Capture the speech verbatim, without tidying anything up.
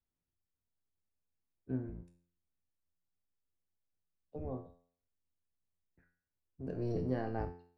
Ừ, đúng rồi. Tại vì ở nhà làm